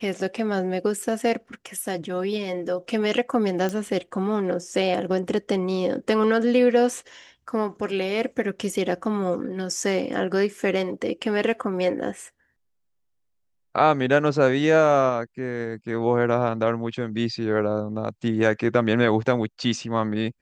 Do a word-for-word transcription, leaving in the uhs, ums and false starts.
¿Qué es lo que más me gusta hacer porque está lloviendo? ¿Qué me recomiendas hacer como, no sé, algo entretenido? Tengo unos libros como por leer, pero quisiera como, no sé, algo diferente. ¿Qué me recomiendas? Ah, mira, no sabía que, que vos eras a andar mucho en bici, ¿verdad? Una actividad que también me gusta muchísimo a mí.